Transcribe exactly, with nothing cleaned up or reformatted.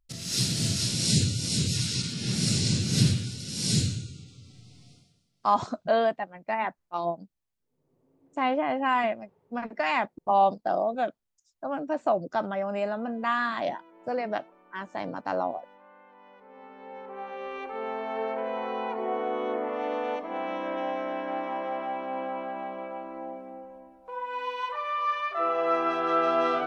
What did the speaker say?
อ๋อเออแต่มันก็แอบปลอมใช่ใช่ใช่มันมันก็แอบปลอมแต่ว่าแบบก็มันผสมกับมายองเนสแล้วมันได้อ่ะก็เลยแบบอาใส่มาตลอด